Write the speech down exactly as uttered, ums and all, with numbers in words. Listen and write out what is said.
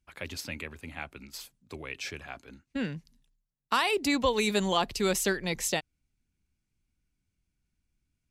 Like, I just think everything happens the way it should happen. Hmm. I do believe in luck to a certain extent.